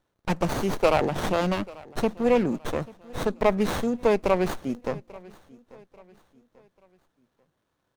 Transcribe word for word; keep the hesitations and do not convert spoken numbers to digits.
Ad assistere alla scena c'è pure Lucio, sopravvissuto e travestito.